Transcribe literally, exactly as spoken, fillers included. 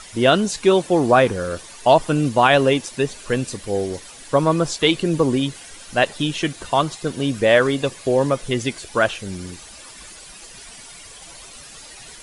The unskillful writer often violates this principle from a mistaken belief that he should constantly vary the form of his expressions.